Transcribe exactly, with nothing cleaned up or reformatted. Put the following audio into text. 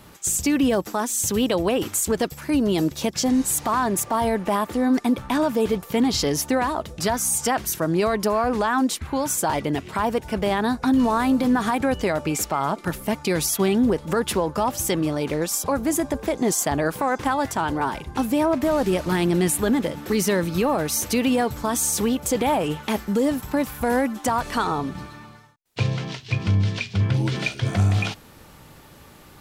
Studio Plus Suite awaits with a premium kitchen, spa-inspired bathroom, and elevated finishes throughout. Just steps from your door, lounge poolside in a private cabana, unwind in the hydrotherapy spa, perfect your swing with virtual golf simulators, or visit the fitness center for a Peloton ride. Availability at Langham is limited. Reserve your Studio Plus Suite today at live preferred dot com.